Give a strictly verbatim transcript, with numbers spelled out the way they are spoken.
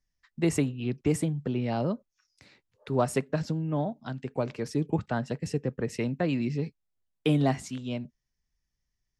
de seguir desempleado. Tú aceptas un no ante cualquier circunstancia que se te presenta y dices, en la siguiente